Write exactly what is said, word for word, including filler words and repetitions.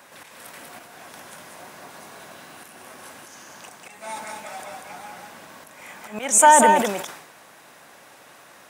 Pemirsa, demikian.